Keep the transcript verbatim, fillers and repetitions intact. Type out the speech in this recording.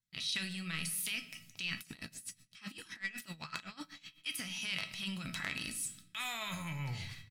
I show you my sick dance moves. Have you heard of the waddle? It's a hit at penguin parties. Oh!